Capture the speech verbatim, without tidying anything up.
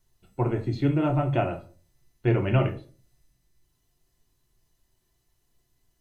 por decisión de las bancadas, pero menores.